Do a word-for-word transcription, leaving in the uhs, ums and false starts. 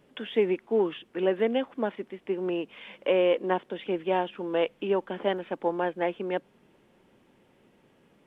τους ειδικούς. Δηλαδή δεν έχουμε αυτή τη στιγμή ε, να αυτοσχεδιάσουμε ή ο καθένας από εμάς να έχει μια